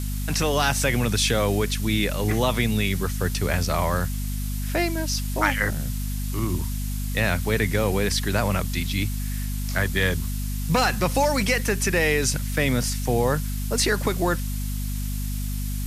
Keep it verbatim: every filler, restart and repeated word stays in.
until the last segment of the show, which we lovingly refer to as our famous fire. Ooh. Yeah, way to go. Way to screw that one up, D G. I did. But before we get to today's famous four, let's hear a quick word